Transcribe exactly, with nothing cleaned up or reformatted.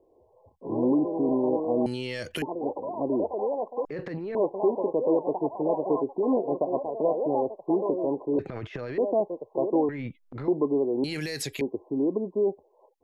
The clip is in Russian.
Не... Это не ссылка, которая посвящена какой-то теме, это абстрактная ссылка конкретного человека, который, грубо говоря, не является каким-то селебрити,